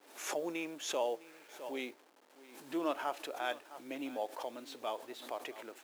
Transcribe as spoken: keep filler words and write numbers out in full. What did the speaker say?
phoneme, so we do not have to add many more comments about this particular